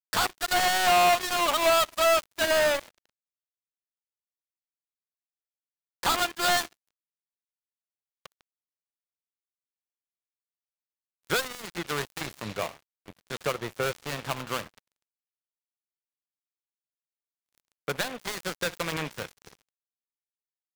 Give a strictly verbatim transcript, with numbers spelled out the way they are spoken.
Company of you who are thirsty, come and drink. Very easy to receive from God. You've just got to be thirsty and come and drink. But then Jesus said something interesting.